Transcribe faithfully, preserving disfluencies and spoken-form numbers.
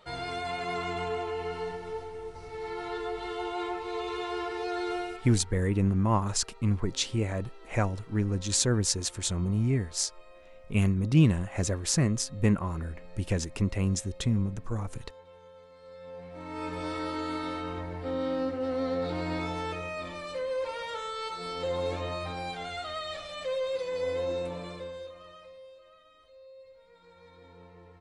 He was buried in the mosque in which he had held religious services for so many years, and Medina has ever since been honored because it contains the tomb of the Prophet.